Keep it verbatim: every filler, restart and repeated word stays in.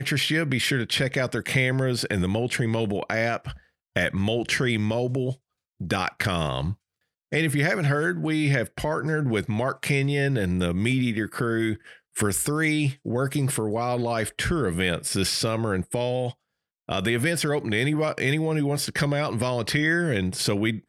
interest you, be sure to check out their cameras and the Moultrie Mobile app at moultrie mobile dot com. And if you haven't heard, we have partnered with Mark Kenyon and the Meat Eater crew for three Working for Wildlife tour events this summer and fall. Uh, the events are open to anybody, anyone who wants to come out and volunteer. And so we